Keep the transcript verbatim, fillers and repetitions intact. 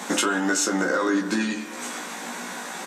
Entering this in the L E D.